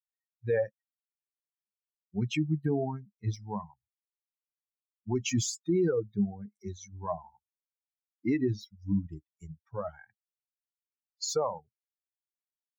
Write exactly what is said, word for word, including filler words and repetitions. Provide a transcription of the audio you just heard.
that what you were doing is wrong. What you're still doing is wrong. It is rooted in pride. So,